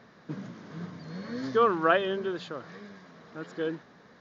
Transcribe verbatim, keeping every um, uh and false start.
It's going right into the shore. That's good.